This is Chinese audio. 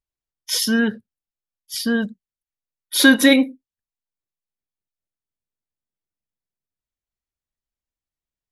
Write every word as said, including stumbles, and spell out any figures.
吃吃吃惊。